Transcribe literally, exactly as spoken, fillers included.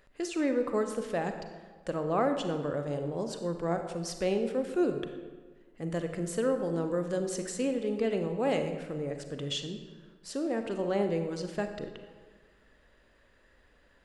History records the fact that a large number of animals were brought from Spain for food, and that a considerable number of them succeeded in getting away from the expedition soon after the landing was effected.